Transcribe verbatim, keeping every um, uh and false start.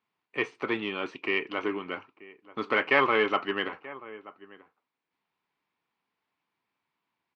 Estreñido, así que la segunda. No, espera, que al revés, la primera.